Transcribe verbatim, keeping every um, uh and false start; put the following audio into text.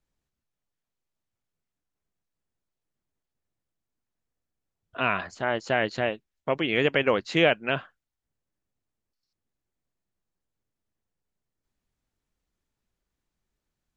อ่าใช่ใช่ใช่เพราะผู้หญิงก็จะไปโดดเชือดนะ